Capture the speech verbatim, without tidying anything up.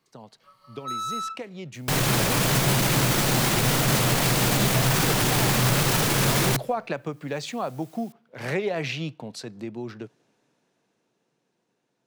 Dans les escaliers du monde. Je crois que la population a beaucoup réagi contre cette débauche de